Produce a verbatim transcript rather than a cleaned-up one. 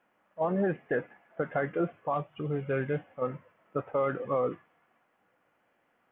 On his death, the titles passed to his eldest son, the third Earl.